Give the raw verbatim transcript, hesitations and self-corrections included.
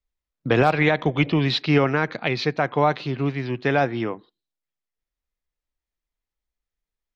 Belarriak ukitu dizkionak haizetakoak irudi dutela dio.